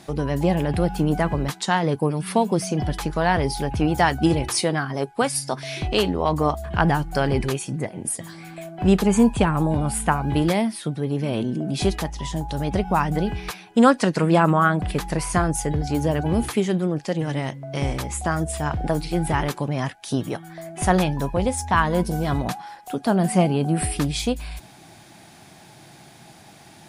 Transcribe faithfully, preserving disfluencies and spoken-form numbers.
dove avviare la tua attività commerciale con un focus in particolare sull'attività direzionale, questo è il luogo adatto alle tue esigenze. Vi presentiamo uno stabile su due livelli di circa trecento metri quadri, inoltre troviamo anche tre stanze da utilizzare come ufficio ed un'ulteriore eh, stanza da utilizzare come archivio. Salendo poi le scale troviamo tutta una serie di uffici